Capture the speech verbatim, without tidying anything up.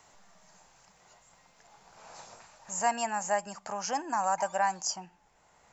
замена задних пружин на лада гранте